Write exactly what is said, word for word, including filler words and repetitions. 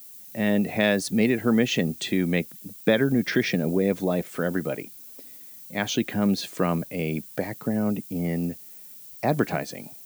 and has made it her mission to make better nutrition a way of life for everybody. Ashley comes from a background in advertising.